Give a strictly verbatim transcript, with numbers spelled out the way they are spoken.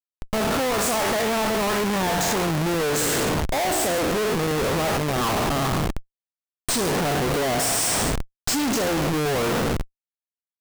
Of course, like they haven't already had for years. Also with me right now, uh, two couple guests, T J Ward.